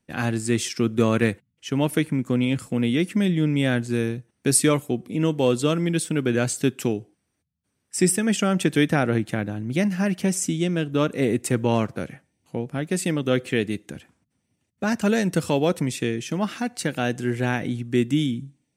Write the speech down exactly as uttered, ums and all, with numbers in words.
ارزش رو داره. شما فکر میکنی این خونه یک میلیون میارزه؟ بسیار خوب، اینو بازار میرسونه به دست تو. سیستمش رو هم چطوری طراحی کردن؟ میگن هر کسی یه مقدار اعتبار داره. خب هر کسی یه مقدار کردیت داره. بعد حالا انتخابات میشه، شما هر چقدر رأی بدی